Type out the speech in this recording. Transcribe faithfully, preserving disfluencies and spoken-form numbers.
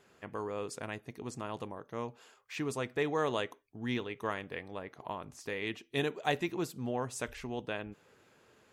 Amber Rose, and I think it was Nile DeMarco. She was like, they were like really grinding like on stage. And it, I think it was more sexual than